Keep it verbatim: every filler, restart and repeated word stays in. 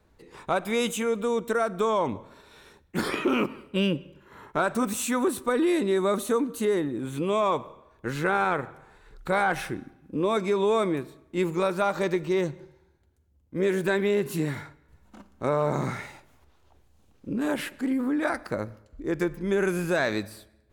От вечера до утра дом. А тут еще воспаление во всем теле, зноб, жар, кашель, ноги ломит, и в глазах этакие междометия. Ой, наш Кривляка, этот мерзавец,